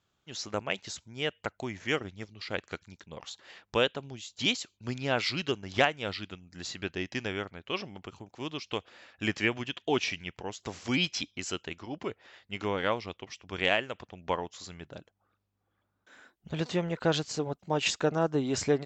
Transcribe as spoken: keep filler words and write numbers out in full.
Садомайтис мне такой веры не внушает, как Ник Норс. Поэтому здесь мы неожиданно, я неожиданно для себя, да и ты, наверное, тоже, мы приходим к выводу, что Литве будет очень непросто выйти из этой группы, не говоря уже о том, чтобы реально потом бороться за медаль. Ну, Литве, мне кажется, вот матч с Канадой, если они